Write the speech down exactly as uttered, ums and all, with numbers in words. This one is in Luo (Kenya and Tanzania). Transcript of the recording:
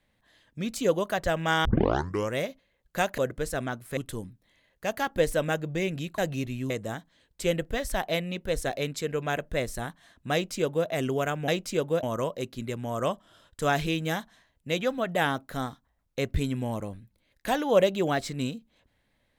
mitiyogo kata ma dore kaka kod pesa mag feuto. Kaka pesa mag bengi ka gir yudo. Tiend pesa en ni pesa en chenro mar pesa ma itiyogo e alwora moro e kinde moro, to ahinya ne jomodak e piny moro. Kaluwore gi wachni,